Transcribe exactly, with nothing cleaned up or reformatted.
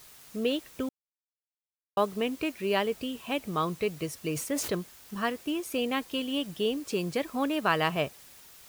Make to augmented reality head mounted display system भारतीय सेना के लिए गेम चेंजर होने वाला है।